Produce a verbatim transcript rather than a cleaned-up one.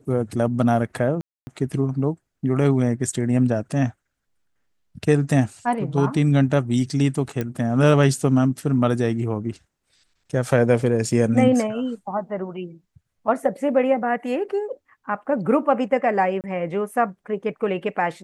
Club बना रखा है, के थ्रू हम लोग जुड़े हुए हैं कि स्टेडियम जाते हैं, खेलते हैं। अरे तो दो वाह। तीन घंटा वीकली तो खेलते हैं, अदरवाइज तो मैम फिर मर जाएगी हॉबी। क्या फायदा फिर ऐसी नहीं अर्निंग्स का। नहीं, बहुत जरूरी है। और सबसे बढ़िया बात ये है कि आपका ग्रुप अभी तक अलाइव है, जो सब क्रिकेट को लेके पैशन